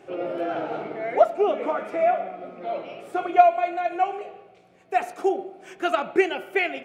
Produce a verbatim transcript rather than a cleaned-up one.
What's good, Cartel? Some of y'all might not know me. That's cool, because I've been a fan of